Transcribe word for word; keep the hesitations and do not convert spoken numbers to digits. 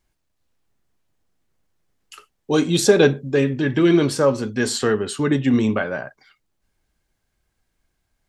Well, you said a, they they're doing themselves a disservice. What did you mean by that?